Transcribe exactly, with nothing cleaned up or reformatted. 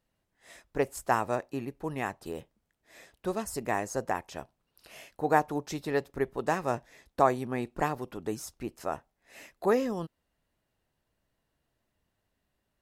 Представа или понятие. Това сега е задача. Когато учителят преподава, той има и правото да изпитва. Кое е он...